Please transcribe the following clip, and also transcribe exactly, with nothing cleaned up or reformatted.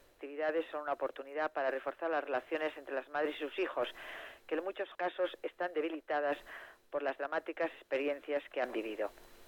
actividades son una oportunidad para reforzar las relaciones entre las madres y sus hijos, que en muchos casos están debilitadas por las dramáticas experiencias que han vivido.